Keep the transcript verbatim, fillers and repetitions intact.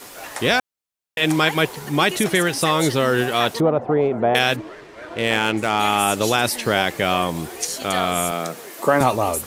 Yeah. And my, my, my two favorite songs are uh, Two Out of Three Ain't Bad and uh, the last track, um, uh, Crying Out Loud.